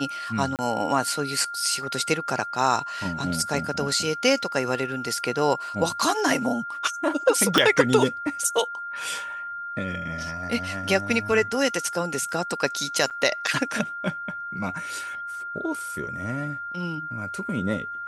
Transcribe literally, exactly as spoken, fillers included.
うん、あの、まあ、そういう仕事してるからか、うん、あの、うん、うん、使い方教うん。えてとか言われるんですけど、うん。わかんないもん。使い方を。逆にね。そう。え、逆にこれええ。どうやって使うんですかとか聞いちゃって。まあ、そうっすよね。うん。まあ、特にね、